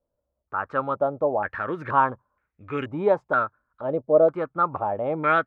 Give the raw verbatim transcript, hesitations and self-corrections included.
ताच्या मतान तो वाठारूच घाण, गर्दीय आसता आनी परत येतना भाडेंय मेळत